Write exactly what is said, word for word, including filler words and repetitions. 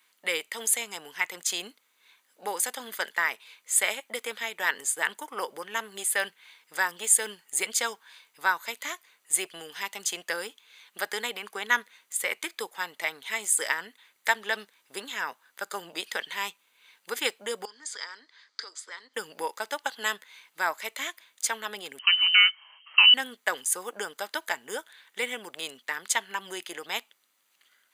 Để thông xe ngày hai tháng chín, Bộ Giao thông Vận tải sẽ đưa thêm hai đoạn dự án quốc lộ bốn mươi lăm Nghi Sơn và Nghi Sơn - Diễn Châu vào khai thác dịp mùng hai tháng chín tới, và từ nay đến cuối năm sẽ tiếp tục hoàn thành hai dự án Cam Lâm - Vĩnh Hảo và cầu Mỹ Thuận hai, với việc đưa bốn dự án thuộc dự án đường bộ cao tốc Bắc Nam vào khai thác trong năm hai nghìn không trăm hai mươi tư, nâng tổng số đường cao tốc cả nước lên hơn một nghìn tám trăm năm mươi ki lô mét.